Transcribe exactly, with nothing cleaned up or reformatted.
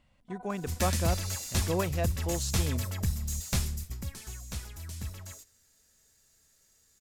You're going to buck up and go ahead full steam.